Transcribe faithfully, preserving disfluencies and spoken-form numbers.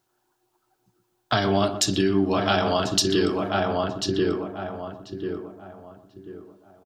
I want to do what I want to do, what I want to do, what I want to do, what I want to do.